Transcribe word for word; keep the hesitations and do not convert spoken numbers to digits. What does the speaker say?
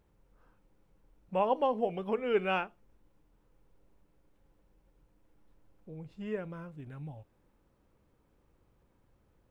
หมอก็มองผมเป็นคนอื่นอะโอ้เหี้ยมากสินะหมอ